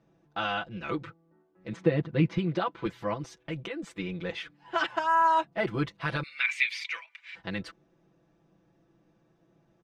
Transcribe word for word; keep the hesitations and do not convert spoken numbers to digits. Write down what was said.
Uh, nope. Instead, they teamed up with France against the English. Ha ha! Edward had a massive strop, and in